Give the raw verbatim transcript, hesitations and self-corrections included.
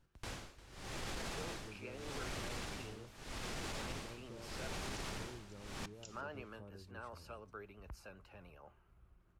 January nineteenth, nineteen seventy. The monument is now celebrating its centennial.